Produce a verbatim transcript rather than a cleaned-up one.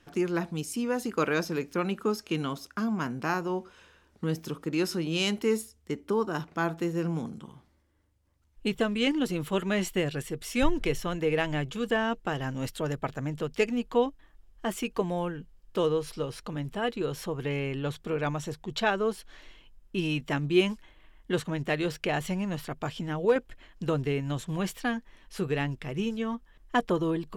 Las misivas y correos electrónicos que nos han mandado nuestros queridos oyentes de todas partes del mundo. Y también los informes de recepción que son de gran ayuda para nuestro departamento técnico, así como todos los comentarios sobre los programas escuchados y también los comentarios que hacen en nuestra página web, donde nos muestran su gran cariño a todo el